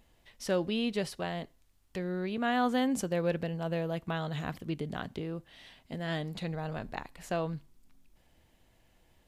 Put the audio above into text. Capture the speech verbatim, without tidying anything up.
So we just went three miles in. So there would have been another like mile and a half that we did not do, and then turned around and went back. So